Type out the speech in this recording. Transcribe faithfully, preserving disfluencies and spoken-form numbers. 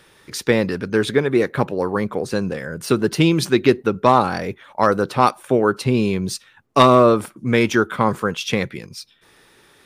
expanded, but there's going to be a couple of wrinkles in there. So the teams that get the bye are the top four teams of major conference champions.